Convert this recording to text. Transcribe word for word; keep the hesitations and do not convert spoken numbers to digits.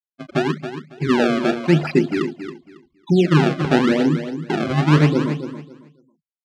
Il a été conseillé pour le problème de l'environnement.